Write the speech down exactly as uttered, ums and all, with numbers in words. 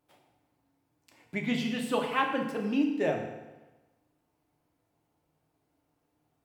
because you just so happen to meet them.